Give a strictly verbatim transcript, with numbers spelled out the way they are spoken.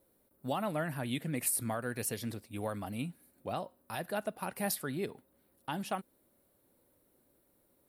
Want to learn how you can make smarter decisions with your money? Well, I've got the podcast for you. I'm Sean.